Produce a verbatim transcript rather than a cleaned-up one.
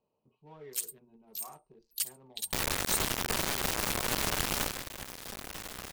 employer in the Novartis animal health.